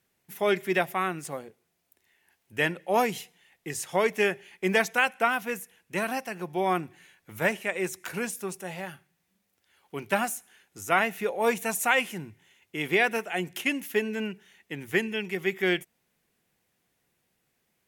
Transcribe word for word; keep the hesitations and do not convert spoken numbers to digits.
Volk widerfahren soll. Denn euch ist heute in der Stadt Davids der Retter geboren, welcher ist Christus der Herr. Und das sei für euch das Zeichen. Ihr werdet ein Kind finden, in Windeln gewickelt